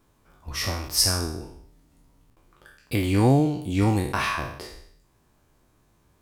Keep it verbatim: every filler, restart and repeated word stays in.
وشون تسووا؟ اليوم يوم الأحد.